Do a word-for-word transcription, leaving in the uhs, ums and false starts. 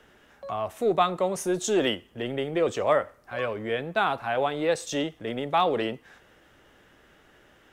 啊、呃，富邦公司治理零零六九二，还有元大台湾 E S G 零零八五零。